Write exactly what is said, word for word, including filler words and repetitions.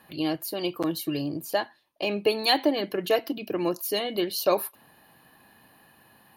coordinazione e consulenza, è impegnata nel progetto di promozione del software